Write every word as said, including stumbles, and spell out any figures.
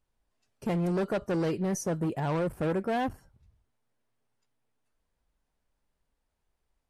Can you look up the lateness of the hour photograph?